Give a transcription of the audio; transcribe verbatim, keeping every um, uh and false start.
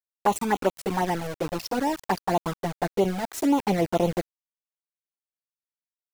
pasan aproximadamente dos horas hasta la concentración máxima en el torrente.